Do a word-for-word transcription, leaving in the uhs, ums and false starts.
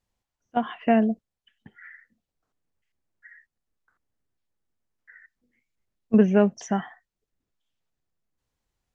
صح فعلا. بالظبط صح.